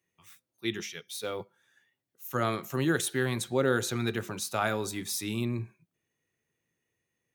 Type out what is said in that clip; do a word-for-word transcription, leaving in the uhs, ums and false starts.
leadership. So from, from your experience, what are some of the different styles you've seen?